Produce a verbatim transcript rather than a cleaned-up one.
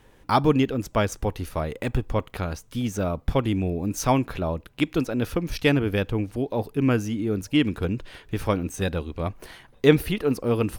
Abonniert uns bei Spotify, Apple Podcast, Deezer, Podimo und Soundcloud. Gebt uns eine fünf Sterne Bewertung, wo auch immer sie ihr uns geben könnt. Wir freuen uns sehr darüber. Empfiehlt uns euren